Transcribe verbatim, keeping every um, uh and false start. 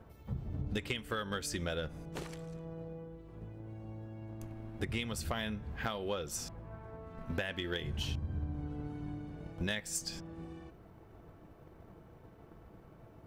They came for a Mercy meta. The game was fine how it was. Babby Rage. Next.